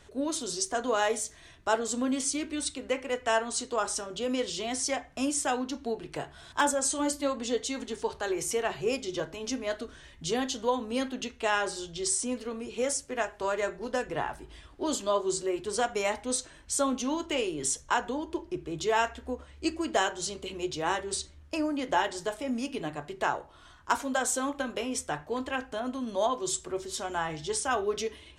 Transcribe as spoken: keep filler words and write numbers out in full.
recursos estaduais para os municípios que decretaram situação de emergência em saúde pública. As ações têm o objetivo de fortalecer a rede de atendimento diante do aumento de casos de síndrome respiratória aguda grave. Os novos leitos abertos são de U T Is adulto e pediátrico e cuidados intermediários em unidades da FHEMIG na capital. A Fundação também está contratando novos profissionais de saúde